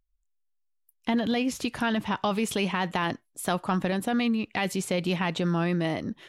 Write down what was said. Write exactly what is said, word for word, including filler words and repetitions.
And at least you kind of ha- obviously had that self-confidence. I mean, you, as you said, you had your moment,